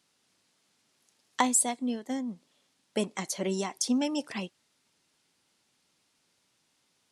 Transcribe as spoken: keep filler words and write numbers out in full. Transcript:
ไอแซค นิวตันเป็นอัจฉริยะที่ไม่มีใคร